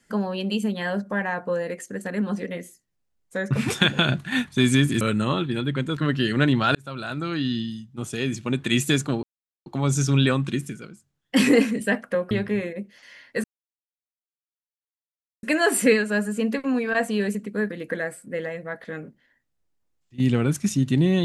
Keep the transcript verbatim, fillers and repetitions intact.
como bien diseñados para poder expresar emociones. ¿Sabes cómo? Sí, sí, sí. Pero no, al final de cuentas, como que un animal está hablando y no sé, si se pone triste, es como, ¿cómo haces un león triste, ¿sabes? Exacto, creo que es que no sé, o sea, se siente muy vacío ese tipo de películas de live action. Y la verdad es que sí, tiene